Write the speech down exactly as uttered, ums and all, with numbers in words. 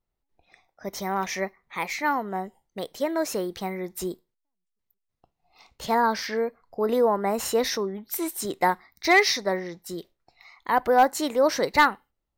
可田老师还是让我们每天都写一篇日记。田老师鼓励我们写属于自己的真实的日记，而不要记流水账，